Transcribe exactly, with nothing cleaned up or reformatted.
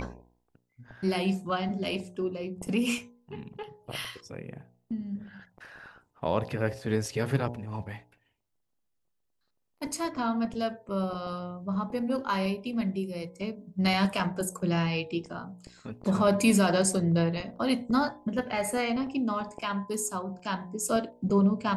Life one, life to, life three. तो सही है। और क्या एक्सपीरियंस किया फिर आपने वहाँ पे? अच्छा था, मतलब वहां पे हम लोग आई आई टी मंडी गए थे। नया कैंपस खुला है आई आई टी का। अच्छा। बहुत ही ज्यादा सुंदर है, और इतना मतलब ऐसा है ना कि नॉर्थ कैंपस, साउथ कैंपस, और दोनों